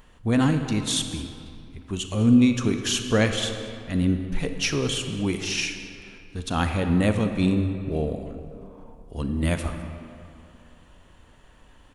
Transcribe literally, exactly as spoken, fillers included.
When I did speak, it was only to express an impetuous wish that I had never been worn, or never